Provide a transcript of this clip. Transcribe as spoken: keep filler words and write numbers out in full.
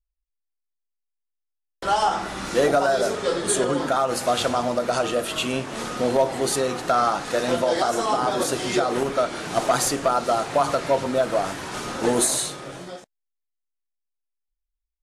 E aí galera, eu sou o Rui Carlos, faixa marrom da Garra Jeff Team. Convoco você aí que está querendo voltar a lutar, você que já luta, a participar da quarta Copa Me Aguarda. Os